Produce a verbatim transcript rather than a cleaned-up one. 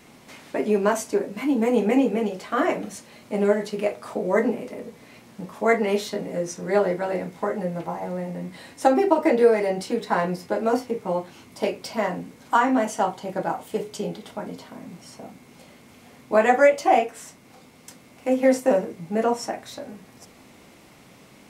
But you must do it many, many, many, many times in order to get coordinated. And coordination is really, really important in the violin. And some people can do it in two times, but most people take ten. I myself take about fifteen to twenty times. So whatever it takes. Okay, here's the middle section.